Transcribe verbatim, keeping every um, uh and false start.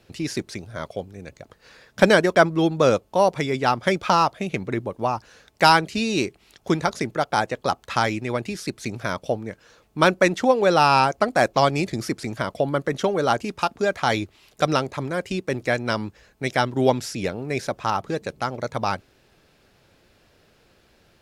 ที่สิบสิงหาคมนี่นะครับขณะเดียวกันบลูมเบิร์กก็พยายามให้ภาพให้เห็นบริบทว่าการที่คุณทักษิณประกาศจะกลับไทยในวันที่สิบสิงหาคมเนี่ยมันเป็นช่วงเวลาตั้งแต่ตอนนี้ถึงสิบสิงหาคมมันเป็นช่วงเวลาที่พรรคเพื่อไทยกำลังทำหน้าที่เป็นแกนนำในการรวมเสียงในสภาเพื่อจัดตั้งรัฐบาล